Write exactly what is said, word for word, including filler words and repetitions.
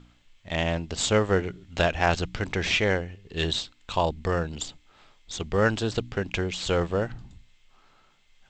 and the server that has a printer share is called Burns. So Burns is the printer server.